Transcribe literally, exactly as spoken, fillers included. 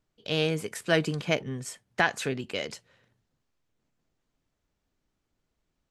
is Exploding Kittens. That's really good.